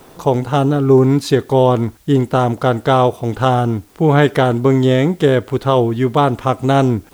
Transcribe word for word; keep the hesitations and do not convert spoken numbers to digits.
ของท่านอรุณเสียก่อนอิงตามการกล่าวของท่านผู้ให้การเบิ่งแย้งแก่ผู้เฒ่าอยู่บ้านพักนั้น